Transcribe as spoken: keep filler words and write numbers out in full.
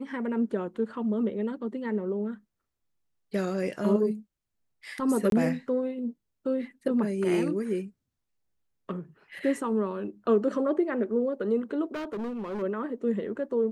hai ba năm trời tôi không mở miệng để nói câu tiếng Anh nào luôn á. Trời Ừ, ơi, xong mà tự sao nhiên bà tôi tôi sao tôi bà mặc hiền cảm. quá vậy? Ừ, cái xong rồi ừ tôi không nói tiếng Anh được luôn á, tự nhiên cái lúc đó tự nhiên mọi người nói thì tôi hiểu, cái tôi